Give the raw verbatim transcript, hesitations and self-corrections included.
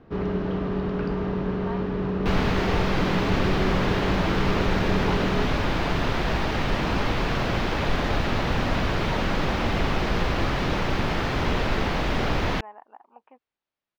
لا لا لا ممكن